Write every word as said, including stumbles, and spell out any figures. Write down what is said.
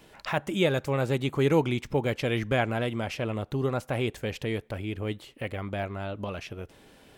Hát ilyen lett volna az egyik, hogy Roglic, Pogačar és Bernal egymás ellen a túron, aztán hétfő este jött a hír, hogy Egan Bernal balesetet